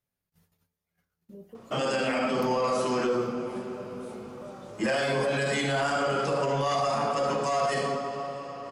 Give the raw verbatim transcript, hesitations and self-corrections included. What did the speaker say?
محمدا عبده ورسوله يا أيها الذين آمنوا اتقوا الله حق تقاته